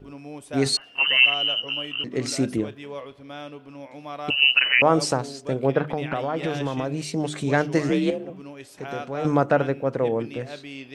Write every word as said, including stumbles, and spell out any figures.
el sitio. Avanzas, te encuentras con caballos mamadísimos gigantes de hielo que te pueden matar de cuatro golpes.